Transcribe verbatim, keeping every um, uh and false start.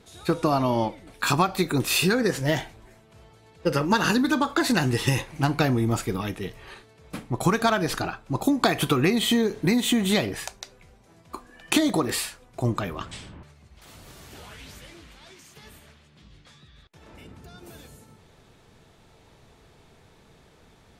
ちょっとあのカバッチ君強いですね。ちょっとまだ始めたばっかしなんでね、何回も言いますけど相手、まあ、これからですから、まあ、今回ちょっと練習練習試合です。稽古です今回は。